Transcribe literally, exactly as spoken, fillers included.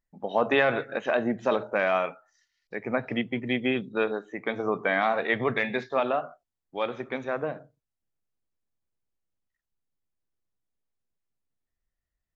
बहुत ही यार ऐसा अजीब सा लगता है यार। ये कितना क्रीपी क्रीपी सीक्वेंसेस होते हैं यार। एक वो डेंटिस्ट वाला, वो वाला सीक्वेंस याद है?